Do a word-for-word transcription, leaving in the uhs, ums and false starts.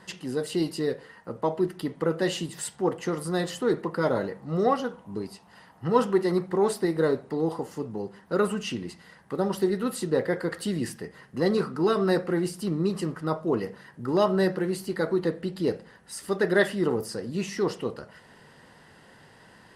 За все эти попытки протащить в спорт черт знает что и покарали. Может быть. Может быть, они просто играют плохо в футбол. Разучились. Потому что ведут себя как активисты. Для них главное провести митинг на поле. Главное провести какой-то пикет. Сфотографироваться. Еще что-то.